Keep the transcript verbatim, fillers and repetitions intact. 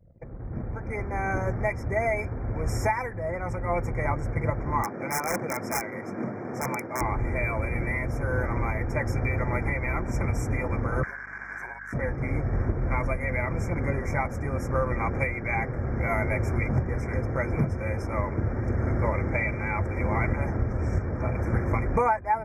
Freaking uh, next day was Saturday, and I was like, oh, it's okay, I'll just pick it up tomorrow. They're not open on Saturdays. So I'm like, oh, hell, they didn't answer. And I'm like, I text the dude, I'm like, hey, man, I'm just going to steal the bourbon. Spare key. And I was like, hey, man, I'm just going to go to your shop, steal the Suburban, and I'll pay you back uh, next week. Yesterday was President's Day, so I'm going to pay him now for the alignment. Thought it was pretty funny. But that